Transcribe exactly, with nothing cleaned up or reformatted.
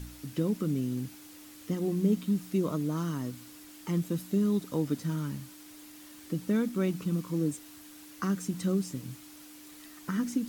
dopamine that will make you feel alive and fulfilled over time. The third brain chemical is oxytocin. Oxytocin